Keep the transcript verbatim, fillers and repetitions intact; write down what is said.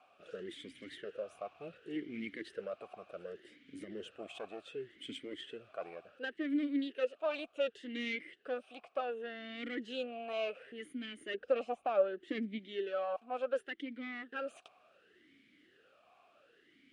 Mistrzostwach Świata ostatnich i unikać tematów na temat zamążpójścia dzieci, przyszłości, kariery. Na pewno unikać politycznych, konfliktowych, rodzinnych niesnasek, które się stały przed Wigilią. Może bez takiego chamskiego